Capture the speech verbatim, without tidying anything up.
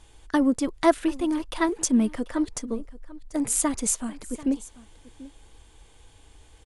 I will do everything I can to make her comfortable and satisfied with me.